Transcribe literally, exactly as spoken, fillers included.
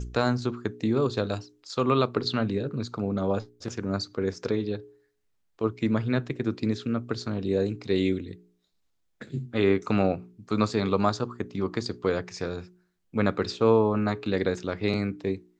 tan subjetiva, o sea, la, solo la personalidad no es como una base de ser una superestrella, porque imagínate que tú tienes una personalidad increíble, eh, como, pues no sé, en lo más objetivo que se pueda, que seas buena persona, que le agrades a la gente,